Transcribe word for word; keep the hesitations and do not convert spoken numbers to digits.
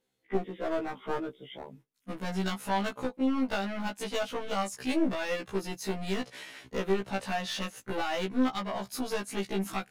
Lohnt sich aber nach vorne zu schauen. Und wenn Sie nach vorne gucken, dann hat sich ja schon Lars Klingbeil positioniert. Der will Parteichef bleiben, aber auch zusätzlich den Fraktionschef